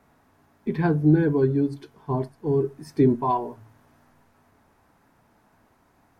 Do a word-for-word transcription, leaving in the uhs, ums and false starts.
It has never used horse or steam power.